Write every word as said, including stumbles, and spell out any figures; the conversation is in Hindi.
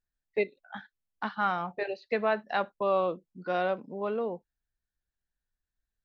फिर हाँ, फिर उसके बाद आप अ, गरम वो लो।